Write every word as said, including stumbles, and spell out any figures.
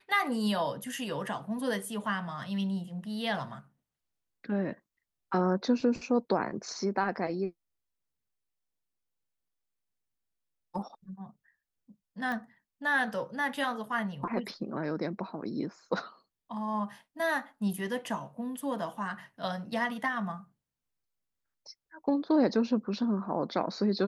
那你有就是有找工作的计划吗？因为你已经毕业了嘛。对，呃，就是说短期大概一，嗯，那那都那这样子的话，你会太平了，有点不好意思。哦？那你觉得找工作的话，呃，压力大吗？工作也就是不是很好找，所以就